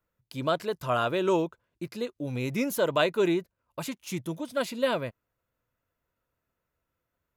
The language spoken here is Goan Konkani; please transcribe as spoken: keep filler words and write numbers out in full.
गिमांतले थळावे लोक इतले उमेदीन सरबाय करीत अशें चिंतूंकुच नाशिल्लें हावें.